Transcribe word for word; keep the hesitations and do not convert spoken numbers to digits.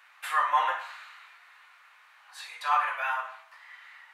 For a moment. So you're talking about